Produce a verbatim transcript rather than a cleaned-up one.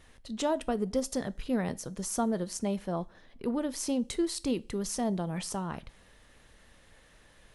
To judge by the distant appearance of the summit of Snaefell, it would have seemed too steep to ascend on our side.